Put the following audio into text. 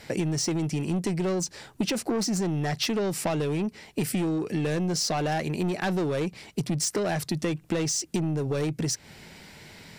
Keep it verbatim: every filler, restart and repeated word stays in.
in the seventeen integrals, which of course is a natural following. If you learn the salah in any other way, it would still have to take place in the way prescribed.